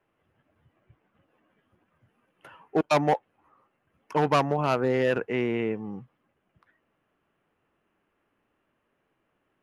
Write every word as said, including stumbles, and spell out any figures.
O vamos, o vamos a ver... Eh,